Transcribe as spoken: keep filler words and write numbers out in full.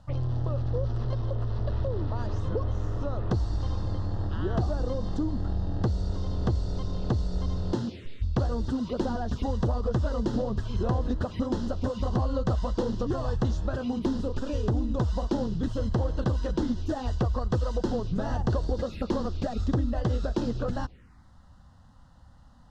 What's up? Yeah. Felrontunk Felrontunk az álláspont, hallgass Ferontpont. Leadlik a főutca front, ha hallod a fatont. A talajt ismerem, úgy húzok ré, undok vakon. Viszont folytatok-e beat-et, takard a gramofont. Mert kapod azt a karakter, ki minden lébe két ranát.